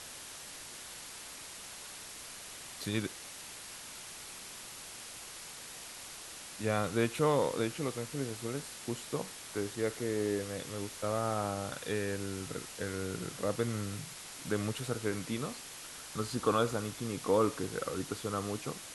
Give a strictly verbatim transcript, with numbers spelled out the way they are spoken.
Sí, de- ya, de hecho, de hecho Los Ángeles Azules, justo, te decía que me, me gustaba el, el rap en- de muchos argentinos. No sé si conoces a Nicki Nicole, que ahorita suena mucho.